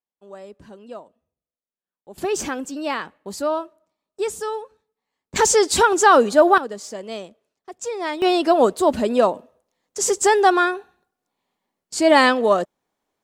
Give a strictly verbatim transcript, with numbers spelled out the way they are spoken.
为朋友。我非常惊讶，我说：“耶稣，他是创造宇宙万有的神诶，他竟然愿意跟我做朋友，这是真的吗？”虽然我